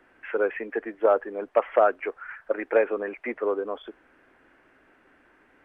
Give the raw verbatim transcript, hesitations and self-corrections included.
essere sintetizzati nel passaggio ripreso nel titolo dei nostri